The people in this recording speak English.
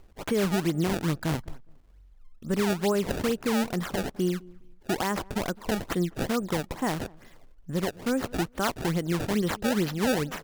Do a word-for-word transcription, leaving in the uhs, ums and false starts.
Still he did not look up, but in a voice shaken and husky, he asked her a question so grotesque that at first he thought she had misunderstood his words.